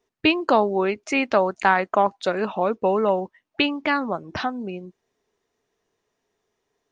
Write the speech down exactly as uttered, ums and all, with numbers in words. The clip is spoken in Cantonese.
邊個會知道大角嘴海寶路邊間雲吞麵